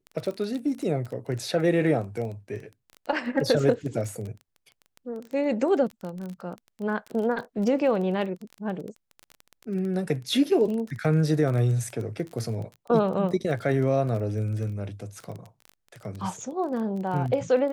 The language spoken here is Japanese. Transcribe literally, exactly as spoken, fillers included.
あ、チャット ジーピーティー なんかこいつ喋れるやんって思って喋ってたっすね。うん、えー、どうだったなんか、な、な、授業になる、なるうん、なんか授業って感じではないんですけど、結構その、一うんう般ん。的な会話なら全然成り立つかなって感じであ、す。そうなんうだ。え、ん。それ